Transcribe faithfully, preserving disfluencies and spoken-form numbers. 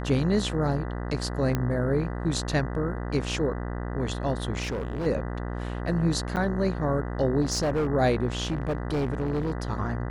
"Jane is right," exclaimed Mary, whose temper, if short, was also short-lived, and whose kindly heart always set her right if she but gave it a little time.